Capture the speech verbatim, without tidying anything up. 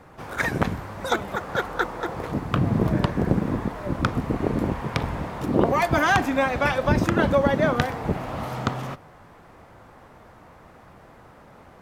I'm right behind you now. If I if I shoot, I go right there, right?